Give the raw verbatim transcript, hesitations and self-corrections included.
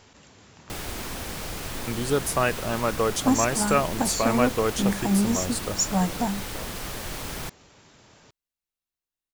In dieser Zeit einmal deutscher Meister und zweimal deutscher Vizemeister.